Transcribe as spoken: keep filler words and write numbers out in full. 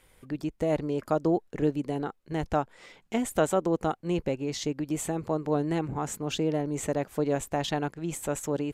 Ügyi termékadó, röviden a NETA. Ezt az adót a népegészségügyi szempontból nem hasznos élelmiszerek fogyasztásának visszaszorít